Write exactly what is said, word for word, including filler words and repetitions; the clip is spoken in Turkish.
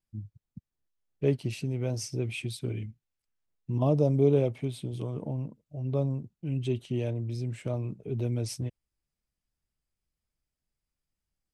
Peki şimdi ben size bir şey sorayım. Madem böyle yapıyorsunuz, on- on- ondan önceki yani bizim şu an ödemesini